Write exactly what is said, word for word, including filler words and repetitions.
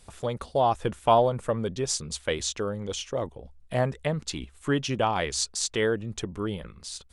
A flint cloth had fallen from the Disson's face during the struggle, and empty, frigid eyes stared into Brienne's.